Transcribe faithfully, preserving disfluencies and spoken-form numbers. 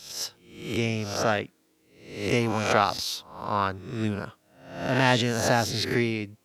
games like day one drops on Luna. Imagine Assassin's Creed